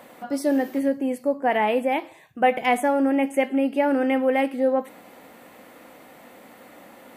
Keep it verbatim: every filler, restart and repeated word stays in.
वापस उनतीस सौ तीस को कराई जाए, बट ऐसा उन्होंने एक्सेप्ट नहीं किया। उन्होंने बोला कि जो